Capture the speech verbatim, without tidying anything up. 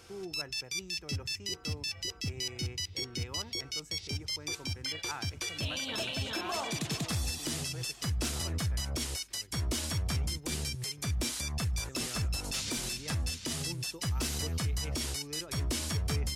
tortuga, el perrito, el osito, eh, el león, entonces ellos pueden comprender, ah, este animal es junto a Jorge Escudero,